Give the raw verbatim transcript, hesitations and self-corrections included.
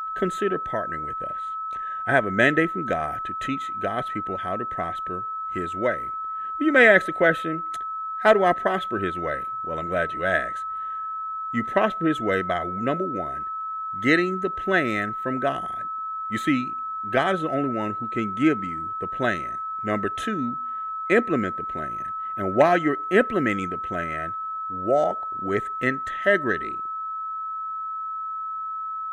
consider partnering with us. I have a mandate from God to teach God's people how to prosper His way. Well, you may ask the question, how do I prosper His way? Well, I'm glad you asked. You prosper His way by, number one, getting the plan from God. You see, God is the only one who can give you the plan. Number two, implement the plan. And while you're implementing the plan, walk with integrity.